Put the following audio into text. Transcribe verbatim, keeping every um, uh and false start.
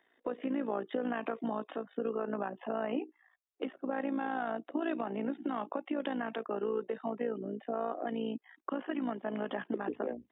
पछि नै भर्चुअल नाटक महोत्सव सुरु गर्नु भएको छ है। यसको बारेमा थोरै भनिदिनुस् न, कतिवटा नाटकहरू देखाउँदै हुनुहुन्छ अनि कसरी मञ्चन गरिराख्नु भएको छ?